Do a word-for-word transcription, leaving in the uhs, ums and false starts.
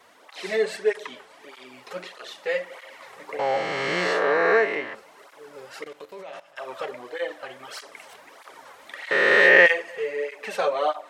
記念すべき時としてこの認識することが分かるのであります。えー、今朝は